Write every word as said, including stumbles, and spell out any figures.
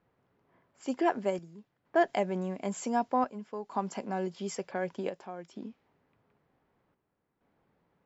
Siglap Valley, Third Avenue and Singapore Infocomm Technology Security Authority.